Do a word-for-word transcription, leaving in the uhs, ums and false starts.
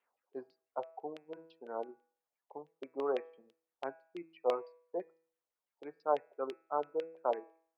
is a conventional configuration and features fixed recycle and the type.